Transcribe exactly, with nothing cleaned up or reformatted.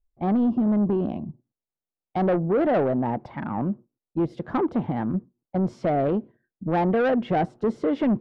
any human being. And a widow in that town used to come to him and say, render a just decision